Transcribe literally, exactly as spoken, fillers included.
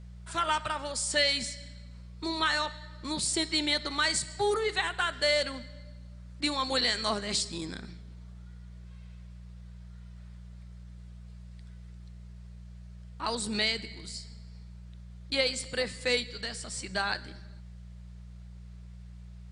falar para vocês no maior, no sentimento mais puro e verdadeiro de uma mulher nordestina. Aos médicos e ex-prefeito dessa cidade,